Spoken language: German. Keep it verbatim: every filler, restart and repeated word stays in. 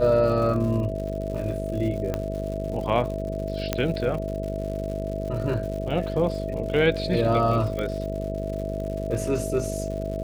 Ähm, eine Fliege. Oha, das stimmt, ja. Ja, krass. Okay, hätte ich nicht ja, gedacht, was es ist das